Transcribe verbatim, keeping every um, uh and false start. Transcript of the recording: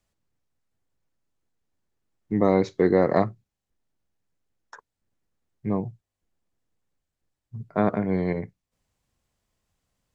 Va a despegar. Ah, no. Ah, eh,